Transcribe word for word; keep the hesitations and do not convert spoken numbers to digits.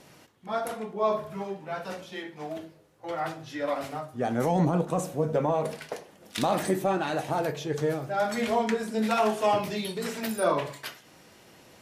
ما تم بواب ذنوب ولا تم شيء بنوب هون عند جيراننا. يعني رغم هالقصف والدمار ما خفان على حالك شيخ يا؟ تامين هون باذن الله وصامدين باذن الله.